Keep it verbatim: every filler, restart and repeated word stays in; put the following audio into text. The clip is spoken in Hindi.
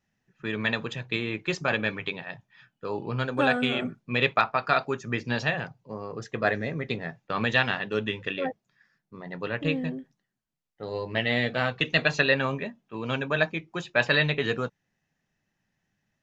फिर मैंने पूछा कि किस बारे में मीटिंग है, तो उन्होंने बोला हाँ, कि हाँ। मेरे पापा का कुछ बिजनेस है, उसके बारे में मीटिंग है, तो हमें जाना है दो दिन के लिए। मैंने बोला ठीक है। तो मैंने कहा कितने पैसे लेने होंगे, तो उन्होंने बोला कि कुछ पैसे लेने की जरूरत